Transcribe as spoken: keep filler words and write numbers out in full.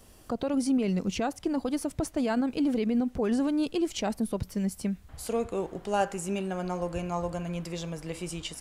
у которых земельные участки находятся в постоянном или временном пользовании или в частной собственности. Срок уплаты земельного налога и налога на недвижимость для физических